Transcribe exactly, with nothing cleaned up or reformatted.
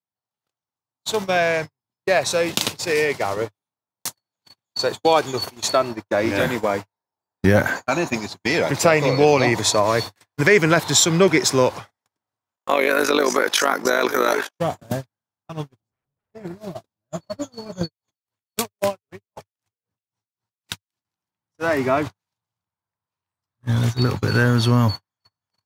Some, um, yeah, so you can see here, Gareth. So it's wide enough for your standard gauge yeah. anyway. Yeah. I didn't think there's a beer. Retaining wall either side. They've even left us some nuggets, look. Oh yeah, there's a little bit of track there, look at that. Track there. I don't know whether... So there you go. Yeah, there's a little bit there as well.